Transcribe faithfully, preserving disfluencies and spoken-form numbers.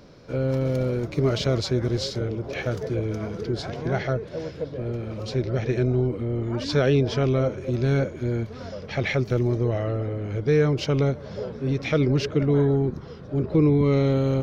كما أشار السيد رئيس الاتحاد التونسي للفلاحة السيد البحري أنه ساعين إن شاء الله إلى حل حلت الموضوع هذايا، وإن شاء الله يتحل المشكل ونكونوا